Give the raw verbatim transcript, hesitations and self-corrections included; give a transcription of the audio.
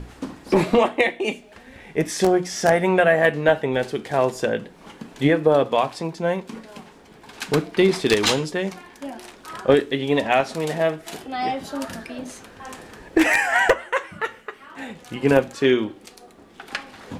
Why are you? It's so exciting that I had nothing. That's what Cal said. Do you have uh, boxing tonight? No. What day is today? Wednesday? Yeah. Oh, are you gonna ask me to have? Can I have some cookies? You can have two.